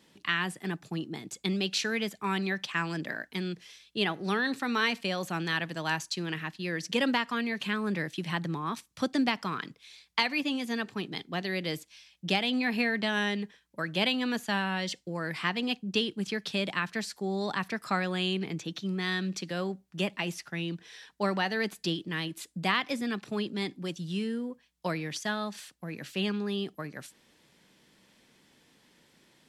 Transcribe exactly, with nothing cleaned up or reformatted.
as an appointment and make sure it is on your calendar. And, you know, learn from my fails on that over the last two and a half years. Get them back on your calendar if you've had them off. Put them back on. Everything is an appointment, whether it is getting your hair done or getting a massage or having a date with your kid after school, after car lane and taking them to go get ice cream, or whether it's date nights. That is an appointment with you or yourself or your family or your